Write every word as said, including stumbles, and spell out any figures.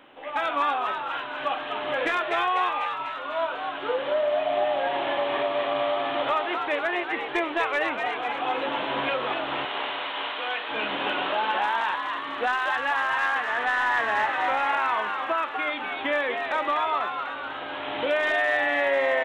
Come on! Come on! Oh, this bit, ready? This still that, ready? La la la la la. Oh, fucking shoot! Come on! Yeah.